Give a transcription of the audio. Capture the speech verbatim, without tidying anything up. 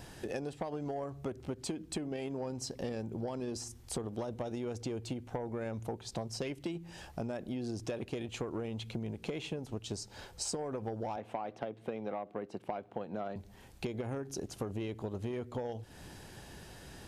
And there's probably more, but, but two, two main ones, and one is sort of led by the U S D O T program focused on safety, and that uses dedicated short-range communications, which is sort of a Wi-Fi type thing that operates at five point nine gigahertz. It's for vehicle-to-vehicle.